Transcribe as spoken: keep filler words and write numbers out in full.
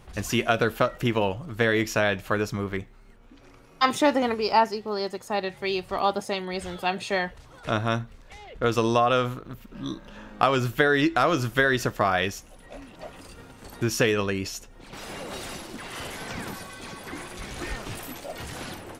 and see other f people very excited for this movie. I'm sure they're going to be as equally as excited for you for all the same reasons, I'm sure. Uh-huh. There was a lot of... I was very... I was very surprised, to say the least.